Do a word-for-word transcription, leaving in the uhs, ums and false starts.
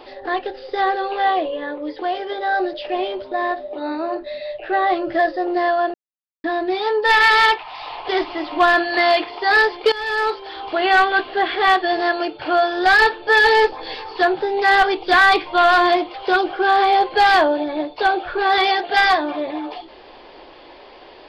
I got sent away, I was waving on the train platform, crying cause I know I'm coming back. This is what makes us girls. We all look for heaven and we pull up first. Something that we die for. Don't cry about it, don't cry about it.